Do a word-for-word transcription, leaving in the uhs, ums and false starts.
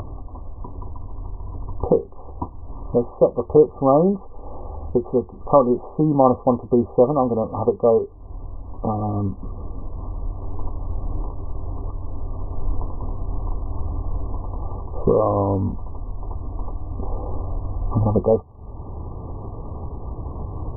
pitch. Let's set the pitch range. It's a, currently it's C minus one to B seven. I'm going to have it go um, from I'm going to have it go